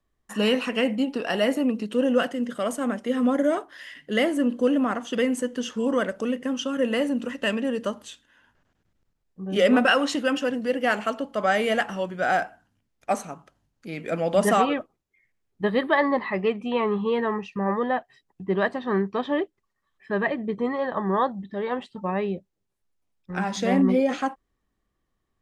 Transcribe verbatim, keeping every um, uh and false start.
اصل هي الحاجات دي بتبقى لازم انت طول الوقت، انت خلاص عملتيها مرة، لازم كل معرفش باين ست شهور ولا كل كام شهر لازم تروحي تعملي ريتاتش. يا اما بقى بالظبط. وشك بقى مش وارد بيرجع لحالته الطبيعية، لا هو بيبقى اصعب، يعني بيبقى الموضوع ده صعب. غير ده غير بقى ان الحاجات دي يعني هي لو مش معمولة دلوقتي عشان انتشرت، فبقت بتنقل امراض بطريقة مش طبيعية. انت عشان فاهمة؟ هي حتى